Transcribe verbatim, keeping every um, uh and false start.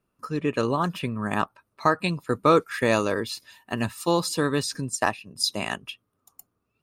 included a launching ramp, parking for boat trailers, and a full-service concession stand.